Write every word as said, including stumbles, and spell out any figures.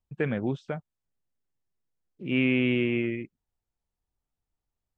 me gusta. Y